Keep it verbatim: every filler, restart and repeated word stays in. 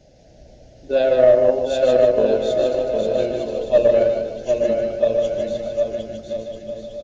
There are also others who tolerate, tolerate, tolerate, tolerate, tolerate, tolerate.